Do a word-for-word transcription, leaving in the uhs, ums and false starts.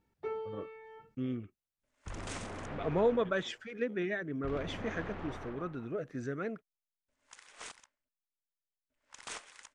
آه. امم ما هو ما بقاش فيه ليبيا، يعني ما بقاش فيه حاجات مستوردة دلوقتي. زمان